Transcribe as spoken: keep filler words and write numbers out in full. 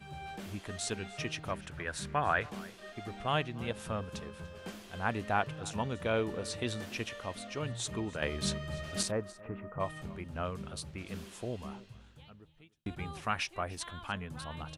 He considered Chichikov to be a spy, he replied in the affirmative, and added that as long ago as his and Chichikov's joint school days, the said Chichikov had been known as the Informer, and repeatedly been thrashed by his companions on that